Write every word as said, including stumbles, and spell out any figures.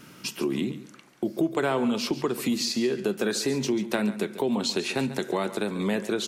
construir ocuparà una superfície de tres-cents vuitanta coma seixanta-quatre metres